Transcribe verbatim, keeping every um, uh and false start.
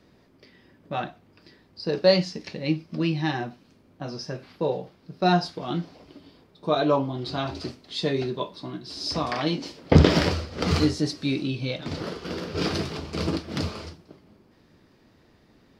Right, so basically we have, as I said before, the first one, it's quite a long one, so I have to show you the box on its side, is this beauty here.